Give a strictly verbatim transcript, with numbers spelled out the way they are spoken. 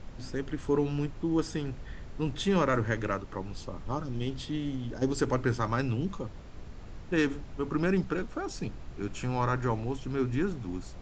sempre foram muito assim, não tinha horário regrado para almoçar. Raramente. Aí você pode pensar, mas nunca teve. Meu primeiro emprego foi assim. Eu tinha um horário de almoço de meio-dia às duas.